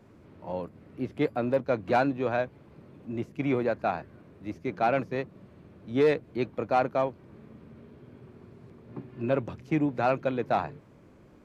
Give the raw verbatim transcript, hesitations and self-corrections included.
और इसके अंदर का ज्ञान जो है निष्क्रिय हो जाता है, जिसके कारण से ये एक प्रकार का नरभक्षी रूप धारण कर लेता है।